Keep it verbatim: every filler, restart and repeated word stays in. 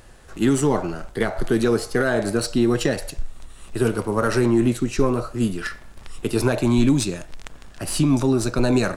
Иллюзорно. Тряпка то и дело стирает с доски его части. И только по выражению лиц ученых видишь. Эти знаки не иллюзия, а символы закономерности.